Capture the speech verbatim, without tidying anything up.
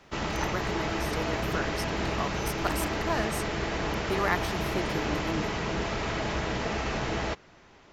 I recommend you stay there first and do all those quests because they were actually figuring in there.